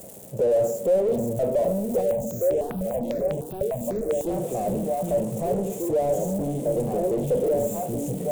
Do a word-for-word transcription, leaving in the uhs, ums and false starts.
There are stories about Guang Xiang and Xing Pan and Tan Xuan in the database.